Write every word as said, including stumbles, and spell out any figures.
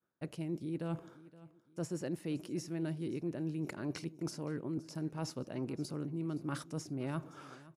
erkennt jeder, dass es ein Fake ist, wenn er hier irgendeinen Link anklicken soll und sein Passwort eingeben soll und niemand macht das mehr.